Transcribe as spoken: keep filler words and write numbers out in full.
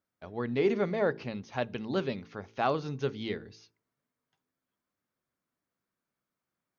where Native Americans had been living for thousands of years.